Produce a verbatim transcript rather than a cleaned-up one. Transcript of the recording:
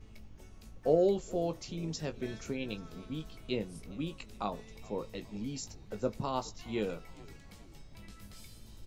All four teams have been training week in, week out for at least the past year.